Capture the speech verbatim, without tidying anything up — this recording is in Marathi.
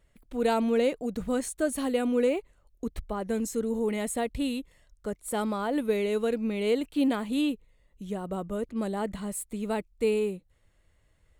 पुरामुळे उद्ध्वस्त झाल्यामुळे उत्पादन सुरू होण्यासाठी कच्चा माल वेळेवर मिळेल की नाही याबाबत मला धास्ती वाटते.